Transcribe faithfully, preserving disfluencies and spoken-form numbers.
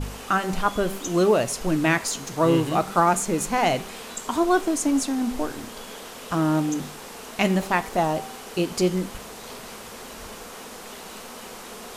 on top of Lewis when Max drove mm-hmm. across his head. All of those things are important. Um, and the fact that it didn't